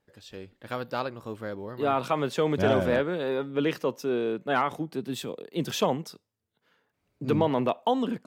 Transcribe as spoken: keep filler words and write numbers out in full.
R K C. Daar gaan we het dadelijk nog over hebben hoor. Maar... Ja, daar gaan we het zo meteen ja, over ja. hebben. Uh, wellicht dat, uh, nou ja goed, het is interessant. De man aan de andere